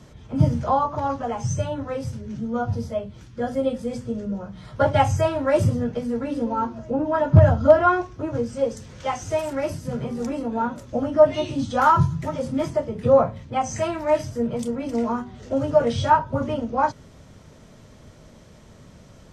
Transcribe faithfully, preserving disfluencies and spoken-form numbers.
Because it's all caused by that same racism you love to say doesn't exist anymore. But that same racism is the reason why when we want to put a hood on, we resist. That same racism is the reason why when we go to get these jobs, we're dismissed at the door. That same racism is the reason why when we go to shop, we're being watched.